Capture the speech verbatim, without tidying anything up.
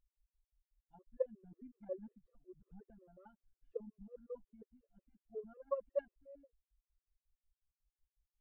आपल्या नवीन गॅलरीच्या उद्घाटनाला शंभर लोक येतील अशी कोणाला वाटले असते?